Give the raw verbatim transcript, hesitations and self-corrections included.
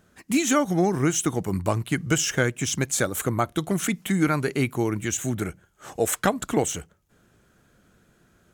Die zou gewoon rustig op een bankje beschuitjes met zelfgemaakte confituur aan de eekhoorntjes voederen. Of kantklossen.